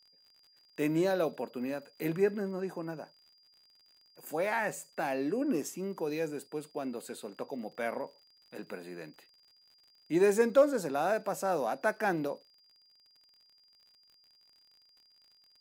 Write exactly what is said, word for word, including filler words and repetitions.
tenía la oportunidad. El viernes no dijo nada. Fue hasta el lunes, cinco días después, cuando se soltó como perro el presidente. Y desde entonces se la ha pasado atacando